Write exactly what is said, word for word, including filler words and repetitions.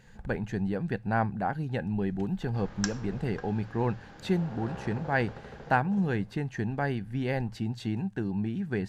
Bệnh truyền nhiễm Việt Nam đã ghi nhận mười bốn trường hợp nhiễm biến thể Omicron trên bốn chuyến bay, tám người trên chuyến bay V N chín mươi chín từ Mỹ về